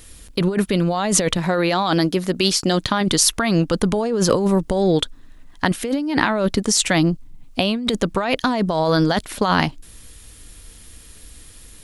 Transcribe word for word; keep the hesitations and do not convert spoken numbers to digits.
It would have been wiser to hurry on and give the beast no time to spring, but the boy was overbold, and fitting an arrow to the string, aimed at the bright eyeball and let fly.